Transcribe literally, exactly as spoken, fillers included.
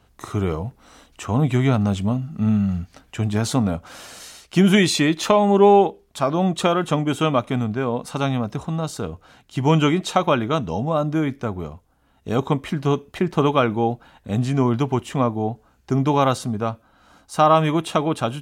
그래요. 저는 기억이 안 나지만 음, 존재했었네요. 김수희 씨, 처음으로 자동차를 정비소에 맡겼는데요. 사장님한테 혼났어요. 기본적인 차 관리가 너무 안 되어 있다고요. 에어컨 필터, 필터도 갈고 엔진 오일도 보충하고 등도 갈았습니다. 사람이고 차고 자주